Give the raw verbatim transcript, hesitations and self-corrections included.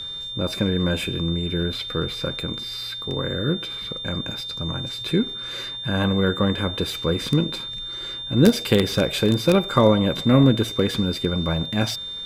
That's going to be measured in meters per second squared, so ms to the minus two. And we're going to have displacement. In this case, actually, instead of calling it, normally displacement is given by an s.